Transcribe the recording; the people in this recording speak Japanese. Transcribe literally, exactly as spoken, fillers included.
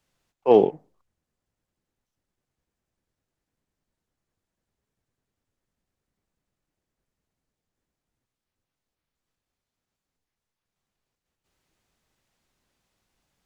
そう。